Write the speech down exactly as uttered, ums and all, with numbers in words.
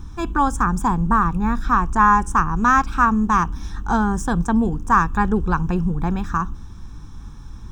ในโปร สามแสน บาทเนี่ยค่ะจะสามารถทำแบบเอ่อเสริมจมูกจากกระดูกหลังใบหูได้ไหมคะ